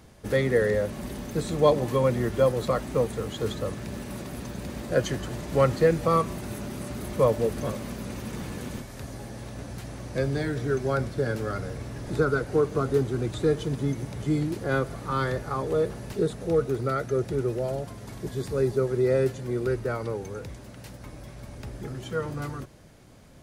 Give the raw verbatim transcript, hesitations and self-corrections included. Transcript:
bait area. This is what will go into your double sock filter system. That's your one ten pump, twelve volt pump. And there's your one ten running. Just have that cord plugged into an extension G F I outlet. This cord does not go through the wall. It just lays over the edge and you lid down over it. Give me the serial number.